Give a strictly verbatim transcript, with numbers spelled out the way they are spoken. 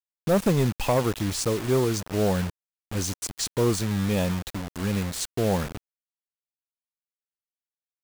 Nothing in poverty so ill is born as its exposing men to grinning scorn.